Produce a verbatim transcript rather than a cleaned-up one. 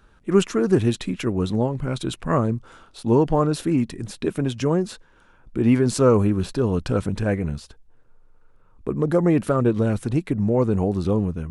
It was true that his teacher was long past his prime, slow upon his feet, and stiff in his joints, but even so he was still a tough antagonist. But Montgomery had found at last that he could more than hold his own with him.